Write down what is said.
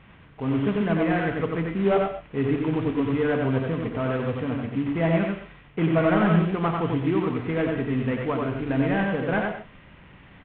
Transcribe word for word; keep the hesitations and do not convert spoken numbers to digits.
Cuando se hace una mirada retrospectiva, es decir, cómo se considera la población que estaba en la educación hace quince años, el panorama es mucho más positivo porque llega al setenta y cuatro, es decir, la mirada hacia atrás